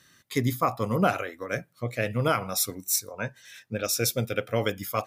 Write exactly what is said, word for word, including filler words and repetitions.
che di fatto non ha regole, ok? Non ha una soluzione. Nell'assessment delle prove di fatto